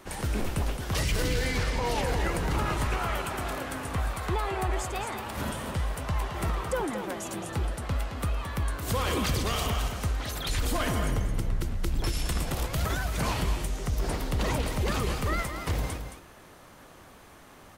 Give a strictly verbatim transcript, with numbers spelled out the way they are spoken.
Now you understand. Don't underestimate me. Final round. Fight!